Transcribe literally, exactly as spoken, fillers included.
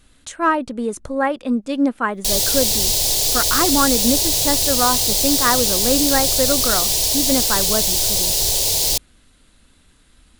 tried to be as polite and dignified as I could be, for I wanted Missus Chester Ross to think I was a ladylike little girl, even if I wasn't pretty.